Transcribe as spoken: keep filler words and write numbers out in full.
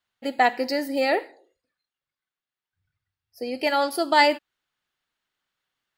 the packages here. So you can also buy